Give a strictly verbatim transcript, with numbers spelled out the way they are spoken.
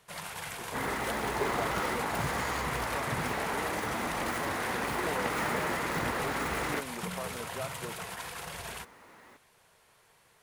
The Department of Justice